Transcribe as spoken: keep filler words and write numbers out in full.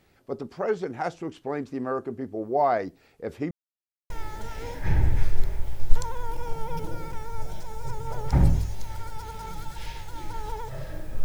But the president has to explain to the American people why, if he